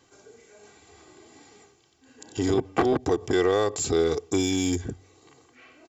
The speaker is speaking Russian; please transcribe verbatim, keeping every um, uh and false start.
ютуб операция ы